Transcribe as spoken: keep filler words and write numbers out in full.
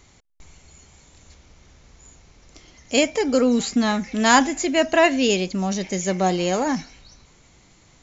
это грустно надо тебя проверить может ты заболела